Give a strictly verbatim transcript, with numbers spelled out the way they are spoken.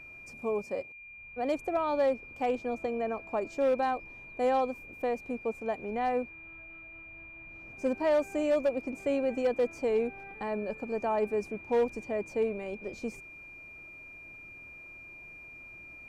support it. And if there are the occasional thing they're not quite sure about, they are the first people to let me know. So the pale seal that we can see with the other two, um, a couple of divers reported her to me, that she's